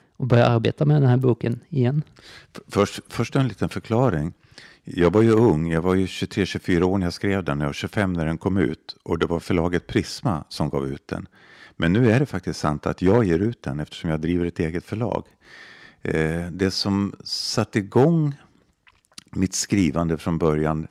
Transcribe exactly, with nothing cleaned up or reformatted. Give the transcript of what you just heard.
och börja arbeta med den här boken igen? Först, först en liten förklaring. Jag var ju ung, jag var ju tjugotre tjugofyra år när jag skrev den och tjugofem när den kom ut. Och det var förlaget Prisma som gav ut den. Men nu är det faktiskt sant att jag ger ut den eftersom jag driver ett eget förlag. Eh, det som satte igång mitt skrivande från början